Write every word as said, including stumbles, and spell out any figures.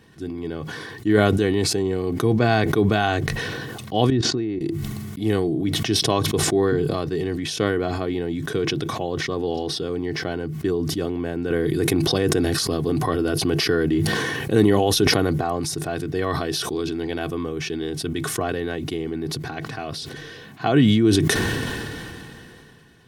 and, you know, you're out there and you're saying, you know, go back, go back. Obviously, you know, we just talked before uh, the interview started about how, you know, you coach at the college level also, and you're trying to build young men that are that can play at the next level, and part of that's maturity. And then you're also trying to balance the fact that they are high schoolers and they're going to have emotion, and it's a big Friday night game and it's a packed house. How do you as a